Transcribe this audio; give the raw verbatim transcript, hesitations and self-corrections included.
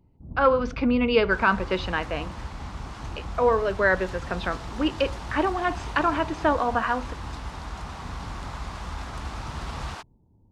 Oh, it was community over competition, I think. Or like where our business comes from. We, it, I don't want to, I don't have to sell all the houses.